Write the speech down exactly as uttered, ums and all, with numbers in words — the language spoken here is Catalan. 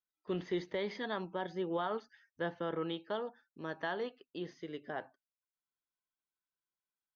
Consisteixen en parts iguals de ferro-níquel metàl·lic i silicat.